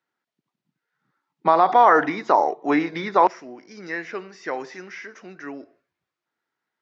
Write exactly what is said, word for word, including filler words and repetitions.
马拉巴尔狸藻为狸藻属一年生小型食虫植物。